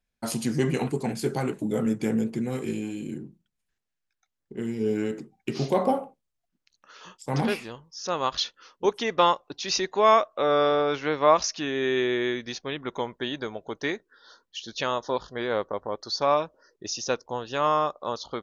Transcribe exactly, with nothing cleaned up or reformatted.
Si tu veux bien, on peut commencer par le programmer dès maintenant et, et, et pourquoi pas? Ça Très marche? bien, ça marche. Ok, ben, tu sais quoi? Euh, je vais voir ce qui est disponible comme pays de mon côté. Je te tiens informé euh, par rapport à tout ça. Et si ça te convient, on se